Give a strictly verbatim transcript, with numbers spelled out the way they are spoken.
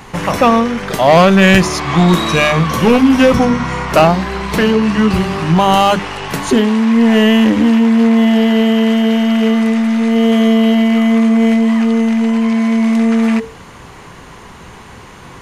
Dank, alles Gute und guten Geburtstag, viel Glück, Matze.